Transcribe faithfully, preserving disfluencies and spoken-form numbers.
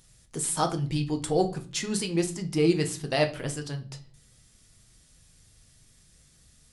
The Southern people talk of choosing Mister Davis for their president.